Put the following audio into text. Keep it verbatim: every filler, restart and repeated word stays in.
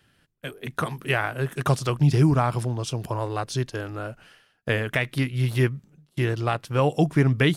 ik, kan, ja, ik, ik had het ook niet heel raar gevonden dat ze hem gewoon hadden laten zitten. En, uh, uh, kijk, je, je, je, je laat wel ook weer een beetje